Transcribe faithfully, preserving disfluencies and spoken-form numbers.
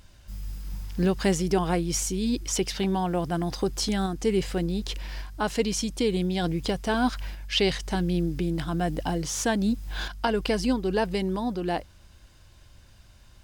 Le président Raïssi, s'exprimant lors d'un entretien téléphonique, a félicité l'émir du Qatar, Cheikh Tamim bin Hamad Al Thani, à l'occasion de l'avènement de la